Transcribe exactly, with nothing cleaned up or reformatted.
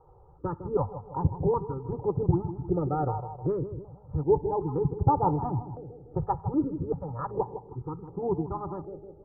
Tá aqui, ó, as contas dos contribuintes que mandaram. Gente, chegou o final do mês, tem que pagar, não tem? Você ficar quinze dias sem água, isso é um absurdo, então nós vamos...